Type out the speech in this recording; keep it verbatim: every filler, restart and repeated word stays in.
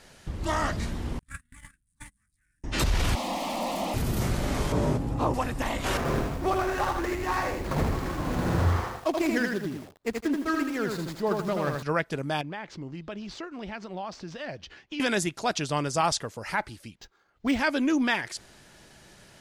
Back! Oh, what a day! What a lovely day! Okay, here's the deal. It's been thirty years since George Miller has directed a Mad Max movie, but he certainly hasn't lost his edge, even as he clutches on his Oscar for Happy Feet. We have a new Max.